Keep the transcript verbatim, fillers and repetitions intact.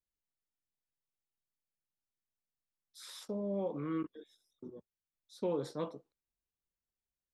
そう、うんですね。そうですね。あと、